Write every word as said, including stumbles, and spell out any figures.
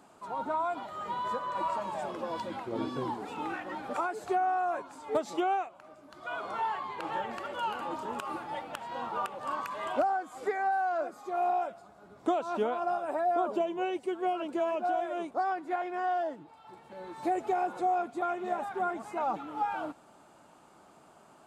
Well done! Hi Stuart! Hi Stuart! Go Stuart! Stuart! Good Stuart! Good Jamie! Good running! Go on Jamie! Go on Jamie! Keep going through Jamie! That's great stuff!